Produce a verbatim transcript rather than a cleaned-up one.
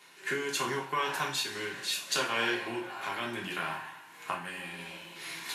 그 정욕과 탐심을 십자가에 못 박았느니라. 아멘.